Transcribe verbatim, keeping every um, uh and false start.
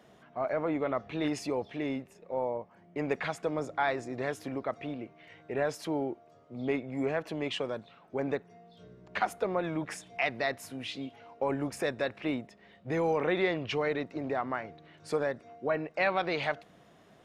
However you're going to place your plate, or in the customer's eyes, it has to look appealing. It has to make, you have to make sure that when the customer looks at that sushi or looks at that plate, they already enjoyed it in their mind, so that whenever they have